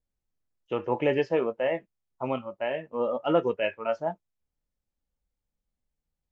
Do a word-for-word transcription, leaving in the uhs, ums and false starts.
जो ढोकले जैसा ही होता है, खमन होता है, वो अलग होता है थोड़ा सा।